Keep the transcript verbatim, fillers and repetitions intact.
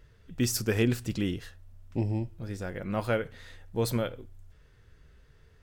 bis zu der Hälfte gleich, mhm. muss ich sagen. Nachher, was man